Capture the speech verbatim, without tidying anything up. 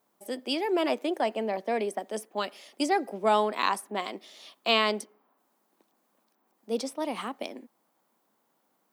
These are men, I think, like in their thirties at this point. These are grown-ass men. And they just let it happen.